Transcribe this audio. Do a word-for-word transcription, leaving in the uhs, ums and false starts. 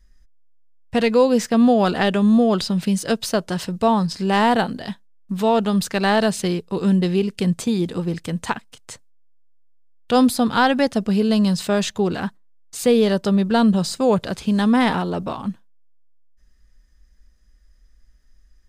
Pedagogiska mål är de mål som finns uppsatta för barns lärande, vad de ska lära sig och under vilken tid och vilken takt. De som arbetar på Hillängens förskola säger att de ibland har svårt att hinna med alla barn.